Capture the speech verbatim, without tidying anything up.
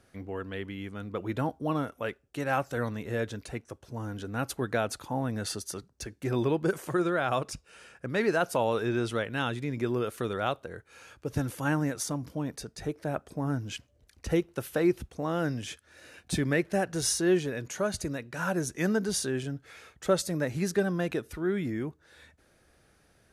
board maybe even, but we don't want to like get out there on the edge and take the plunge. And that's where God's calling us, is to, to get a little bit further out. And maybe that's all it is right now, is you need to get a little bit further out there. But then finally at some point to take that plunge, take the faith plunge, to make that decision and trusting that God is in the decision, trusting that he's going to make it through you.